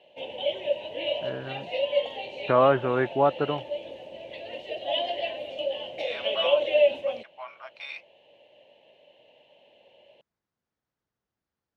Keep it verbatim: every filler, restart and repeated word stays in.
Eh, caballo D cuatro.